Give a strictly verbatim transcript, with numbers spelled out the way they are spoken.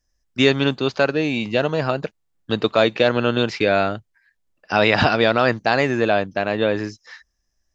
diez minutos tarde y ya no me dejaba entrar. Me tocaba ahí quedarme en la universidad. Había, había una ventana y desde la ventana yo a veces